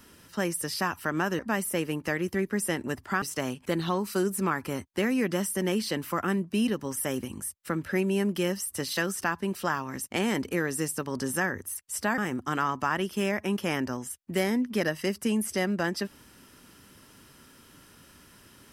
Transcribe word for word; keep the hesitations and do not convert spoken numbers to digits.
Place to shop for mother by saving thirty-three percent with Prime Day. Then Whole Foods Market. They're your destination for unbeatable savings. From premium gifts to show-stopping flowers and irresistible desserts. Start time on all body care and candles. Then get a fifteen stem bunch of